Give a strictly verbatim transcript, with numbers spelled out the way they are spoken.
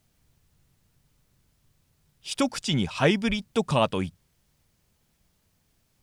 一口にハイブリッドカーといって